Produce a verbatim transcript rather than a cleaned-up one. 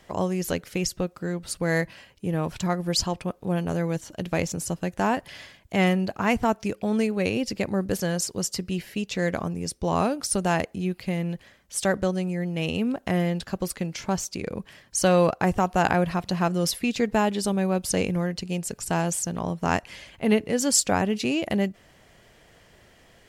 all these like Facebook groups where, you know, photographers helped one another with advice and stuff like that. And I thought the only way to get more business was to be featured on these blogs so that you can start building your name and couples can trust you. So I thought that I would have to have those featured badges on my website in order to gain success and all of that. And it is a strategy, and it